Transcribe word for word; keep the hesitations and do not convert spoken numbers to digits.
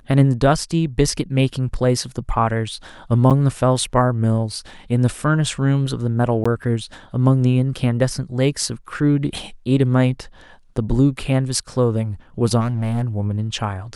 And in the dusty, biscuit-making place of the potters, among the felspar mills, in the furnace rooms of the metal workers, among the incandescent lakes of crude Edomite, the blue canvas clothing was on man, woman, and child.